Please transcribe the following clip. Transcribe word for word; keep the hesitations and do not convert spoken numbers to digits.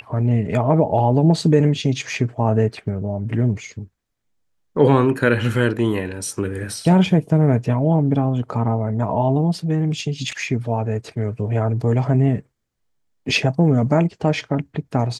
Hani ya abi ağlaması benim için hiçbir şey ifade etmiyordu o an, biliyor musun? O an karar verdin yani aslında biraz. Gerçekten evet ya, o an birazcık karar verdim. Ya ağlaması benim için hiçbir şey ifade etmiyordu. Yani böyle hani şey yapamıyor. Belki taş kalplik dersin.